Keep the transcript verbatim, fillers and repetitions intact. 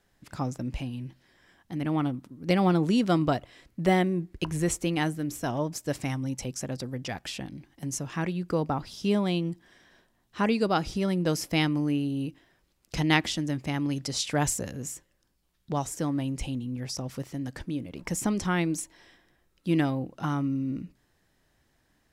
cause them pain. And they don't want to, they don't want to leave them, but them existing as themselves, the family takes it as a rejection. And so how do you go about healing? How do you go about healing those family connections and family distresses while still maintaining yourself within the community? Because sometimes, you know, um,